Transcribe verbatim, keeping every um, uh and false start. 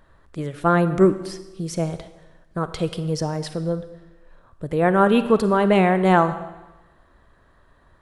"These are fine brutes," he said, not taking his eyes from them, "but they are not equal to my mare, Nell."